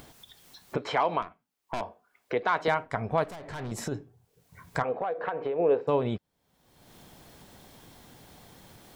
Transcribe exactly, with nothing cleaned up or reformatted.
的条码哦，给大家赶快再看一次，赶快看节目的时候你。